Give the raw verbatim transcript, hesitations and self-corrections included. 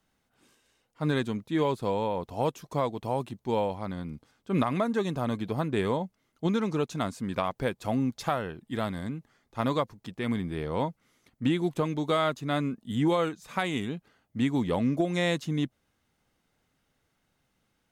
하늘에 좀 띄워서 더 축하하고 더 기뻐하는 좀 낭만적인 단어기도 한데요. 오늘은 그렇진 않습니다. 앞에 정찰이라는 단어가 붙기 때문인데요. 미국 정부가 지난 이월 사일 미국 영공에 진입